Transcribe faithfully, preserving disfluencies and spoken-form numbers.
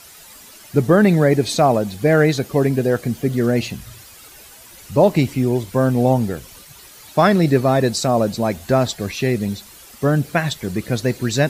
The burning rate of solids varies according to their configuration. Bulky fuels burn longer. Finely divided solids like dust or shavings burn faster because they present